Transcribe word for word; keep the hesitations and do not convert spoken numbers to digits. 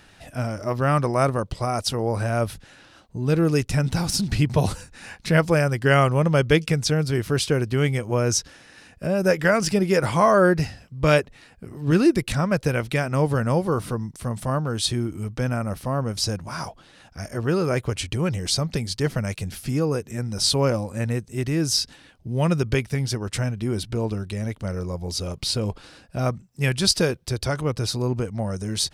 uh, around a lot of our plots where we'll have literally ten thousand people trampling on the ground. One of my big concerns when we first started doing it was uh, that ground's going to get hard, but really the comment that I've gotten over and over from, from farmers who have been on our farm have said, wow, I really like what you're doing here. Something's different. I can feel it in the soil. And it, it is one of the big things that we're trying to do is build organic matter levels up. So, uh, you know, just to, to talk about this a little bit more, there's